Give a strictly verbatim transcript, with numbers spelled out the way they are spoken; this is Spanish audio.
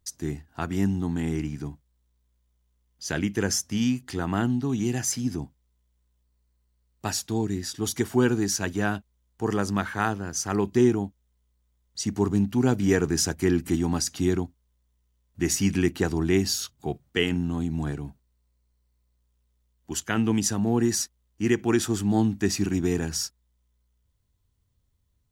habiéndome herido. Salí tras ti clamando y eras ido. Pastores, los que fuerdes allá, por las majadas, al otero, si por ventura vierdes aquel que yo más quiero, decidle que adolezco, peno y muero. Buscando mis amores, iré por esos montes y riberas.